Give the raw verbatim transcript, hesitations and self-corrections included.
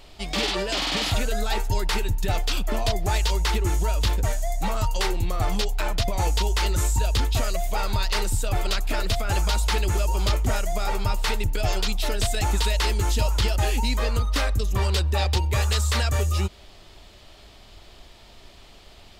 You get left, bitch, get a life or get a death. Ball right or get a rep. My oh my, whole eyeball, go intercept. Trying to find my inner self, and I kinda find it by spinning well. But my proud of vibe and my Fendi belt, and we trendset, cause that image up, yep. Even them crackers wanna dabble, got that snapper juice.